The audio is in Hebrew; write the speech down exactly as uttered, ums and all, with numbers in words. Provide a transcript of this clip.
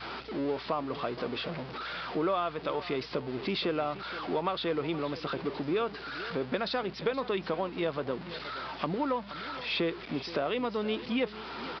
הוא אף פעם לא חי איתה בשלום. הוא לא אהב את האופי ההסתברותי שלה, הוא אמר שאלוהים לא משחק בקוביות, ובין השאר עצבן אותו עיקרון אי הוודאות. אמרו לו שמצטערים אדוני, אי